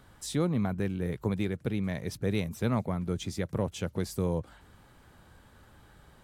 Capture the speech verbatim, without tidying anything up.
ma delle, come dire, prime esperienze, no? Quando ci si approccia a questo